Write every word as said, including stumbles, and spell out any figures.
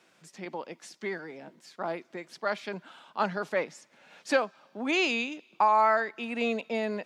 table experience, right? The expression on her face. So we are eating in